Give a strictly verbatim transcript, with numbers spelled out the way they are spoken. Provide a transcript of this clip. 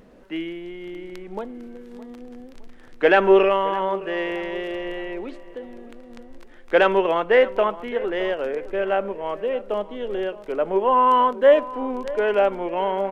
témoigne que l'amour rendait, oui, que l'amour rendait tentir l'air, que l'amour rendait tentir l'air, que l'amour rendait fou, que l'amour rendait